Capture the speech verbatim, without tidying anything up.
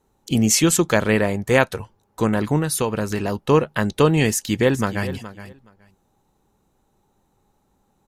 Inició su carrera en teatro, con algunas obras del autor Antonio Esquivel Magaña.